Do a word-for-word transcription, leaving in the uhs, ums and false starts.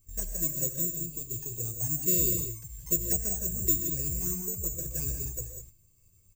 Saya menyampaikan untuk tujuh delapan G. Tips tersebut diklaim mampu bekerja lebih cepat